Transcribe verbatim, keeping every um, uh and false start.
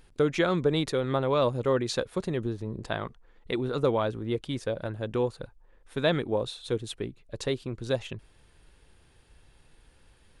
Though Joan, Benito and Manuel had already set foot in a Brazilian town, it was otherwise with Yaquita and her daughter. For them it was, so to speak, a taking possession.